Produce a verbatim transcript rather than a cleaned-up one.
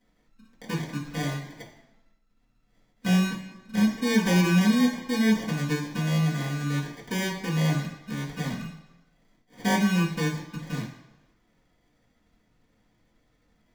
Suddenly